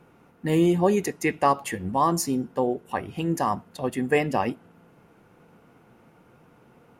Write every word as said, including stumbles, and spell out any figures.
你可以直接搭荃灣綫到葵興站再轉 van 仔